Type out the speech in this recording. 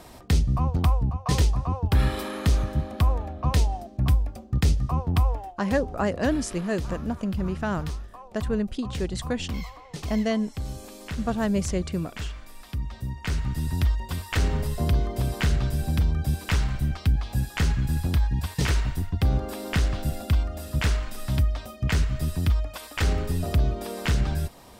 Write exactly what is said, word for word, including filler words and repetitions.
I hope, I earnestly hope that nothing can be found that will impeach your discretion, and then, but I may say too much.